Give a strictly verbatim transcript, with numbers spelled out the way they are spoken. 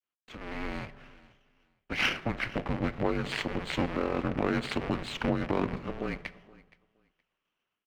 When people go like, why is someone so mad, or why is someone screaming about it, I'm like,